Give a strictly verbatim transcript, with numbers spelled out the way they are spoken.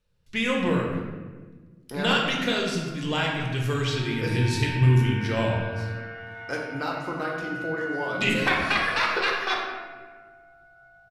Spielberg. Yeah. Not because of the lack of diversity in his hit movie Jaws. Uh, not for nineteen forty-one.